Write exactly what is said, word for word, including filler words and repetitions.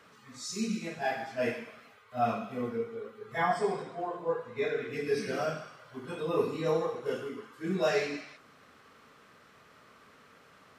You see the impact it's making. Um, you know, the, the, the council and the court worked together to get this done. We took a little heat over it because we were too late.